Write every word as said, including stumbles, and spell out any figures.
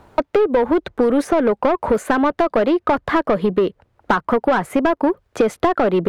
ମତେ ବହୁତ ପୁରୁଷ ଲୋକ ଖୋସାମତ କରି କଥା କହିବେ, ପାଖକୁ ଆସିବାକୁ ଚେଷ୍ଟା କରିବେ।